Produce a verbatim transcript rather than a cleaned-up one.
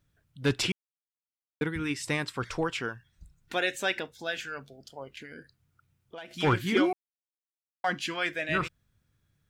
The T literally stands for torture. But it's like a pleasurable torture. Like you for feel you? more joy than You're... any